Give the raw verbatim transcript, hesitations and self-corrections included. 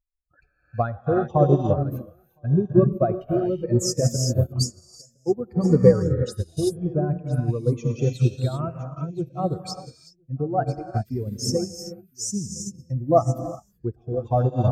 By Wholehearted Love, a new book by Caleb and Stephanie Wells. Overcome the barriers that hold you back in your relationships with God and with others, and delight in feeling safe, seen, and loved with Wholehearted Love.